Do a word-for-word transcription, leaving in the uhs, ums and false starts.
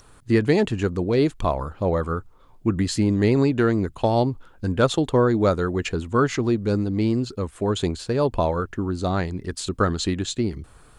The advantage of the wave power, however, would be seen mainly during the calm and desultory weather which has virtually been the means of forcing sail power to resign its supremacy to steam.